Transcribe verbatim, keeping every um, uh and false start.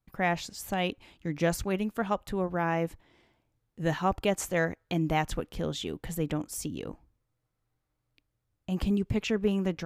crash site. You're just waiting for help to arrive. The help gets there, and that's what kills you because they don't see you. And can you picture being the